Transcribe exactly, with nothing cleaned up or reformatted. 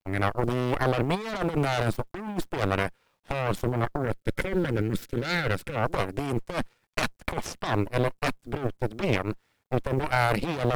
Och det är alarmerande när en så ung spelare har så många återkommande muskulära skador. Det är inte ett korsband eller ett brutet ben, utan det är hela